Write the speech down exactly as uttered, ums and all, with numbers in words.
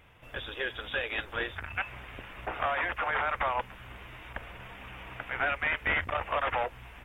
This is Houston. Say again, please. Uh, Houston, we've had a problem. We've had a main beam bus on a bolt.